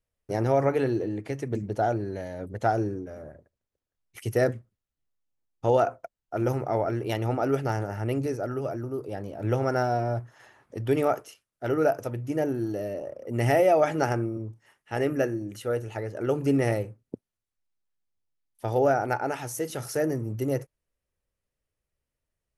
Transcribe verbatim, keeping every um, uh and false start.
يعني هو الراجل ال- اللي كاتب ال- بتاع ال بتاع ال- الكتاب، هو قال لهم، او قال يعني هم قالوا احنا هن- هننجز، قالوا له قالوا له يعني قال لهم انا ادوني وقتي. قالوا له لا، طب ادينا ال- النهايه واحنا هن هنملى ال- شويه الحاجات. قال لهم دي النهايه. فهو انا انا حسيت شخصيا ان الدنيا